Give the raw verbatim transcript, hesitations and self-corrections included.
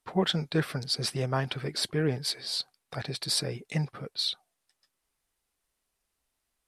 The important difference is the amount of experiences, that is to say, inputs.